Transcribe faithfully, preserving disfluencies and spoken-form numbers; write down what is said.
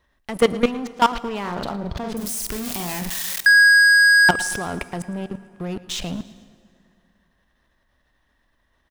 as it rings softly out on the pleasant spring air, out slug has made great change.